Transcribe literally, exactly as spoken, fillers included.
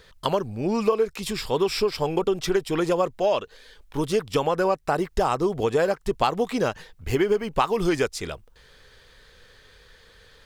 আমার মূল দলের কিছু সদস্য সংগঠন ছেড়ে চলে যাওয়ার পর প্রোজেক্ট জমা দেওয়ার তারিখটা আদৌ বজায় রাখতে পারব কিনা ভেবে ভেবেই পাগল হয়ে যাচ্ছিলাম।